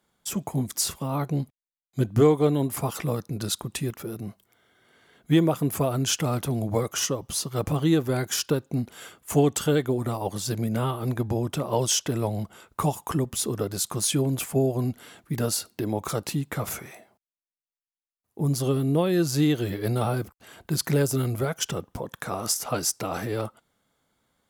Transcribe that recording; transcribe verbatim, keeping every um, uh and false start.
Zukunftsfragen mit Bürgern und Fachleuten diskutiert werden. Wir machen Veranstaltungen, Workshops, Reparierwerkstätten, Vorträge oder auch Seminarangebote, Ausstellungen, Kochclubs oder Diskussionsforen wie das Demokratie-Café. Unsere neue Serie innerhalb des Gläsernen Werkstatt-Podcasts heißt daher